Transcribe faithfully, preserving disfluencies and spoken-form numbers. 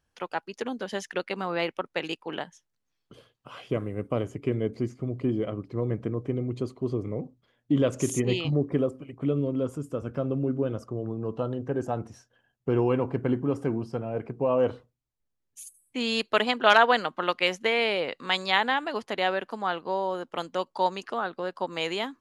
otro capítulo, entonces creo que me voy a ir por películas. Ay, a mí me parece que Netflix como que ya últimamente no tiene muchas cosas, ¿no? Y las que tiene Sí. como que las películas no las está sacando muy buenas, como muy- no tan interesantes. Pero bueno, ¿qué películas te gustan? A ver qué puedo ver. Sí, por ejemplo, ahora bueno, por lo que es de mañana, me gustaría ver como algo de pronto cómico, algo de comedia.